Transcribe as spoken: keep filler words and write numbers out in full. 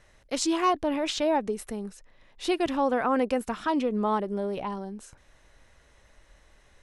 If she had but her share of these things, she could hold her own against a hundred Maude and Lily Allens.